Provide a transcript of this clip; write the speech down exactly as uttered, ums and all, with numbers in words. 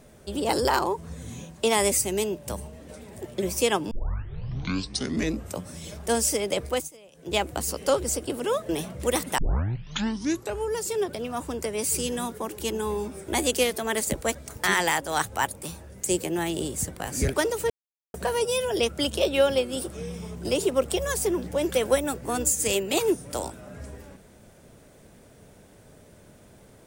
Vivía al lado, era de cemento, lo hicieron de cemento. Entonces después ya pasó todo, que se quebró, pura estafa. De esta población no tenemos junta de vecinos porque no nadie quiere tomar ese puesto. A la todas partes, sí que no hay se puede hacer. ¿Cuándo fue el caballero? Le expliqué yo, le dije, le dije, ¿por qué no hacen un puente bueno con cemento?